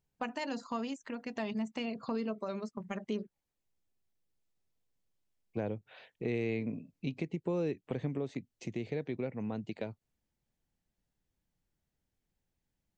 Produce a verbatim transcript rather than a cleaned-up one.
Parte de los hobbies, creo que también este hobby lo podemos compartir. Claro. Eh, ¿y qué tipo de, por ejemplo, si, si te dijera película romántica,